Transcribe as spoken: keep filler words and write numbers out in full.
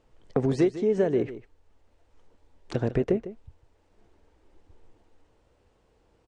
Vous étiez allé. Répétez.